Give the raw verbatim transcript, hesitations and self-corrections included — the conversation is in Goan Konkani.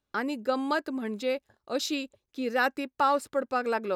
आनी गंमत म्हणजे अशी की राती पावस पडपाक लागलो.